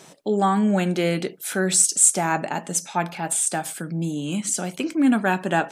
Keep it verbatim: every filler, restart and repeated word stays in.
long-winded first stab at this podcast stuff for me, so I think I'm going to wrap it up